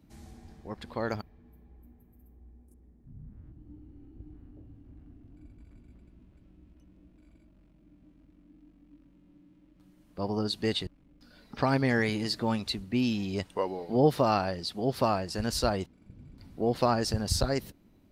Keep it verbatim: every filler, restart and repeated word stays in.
Warp acquired. Bubble those bitches. Primary is going to be Bubble. Wolf Eyes. Wolf Eyes and a Scythe. Wolf Eyes and a Scythe.